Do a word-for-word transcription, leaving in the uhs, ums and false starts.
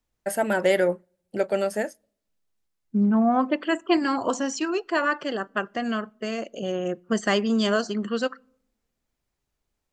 Casa Madero, ¿lo conoces? No, ¿qué crees que no? O sea, sí ubicaba que la parte norte, eh, pues hay viñedos, incluso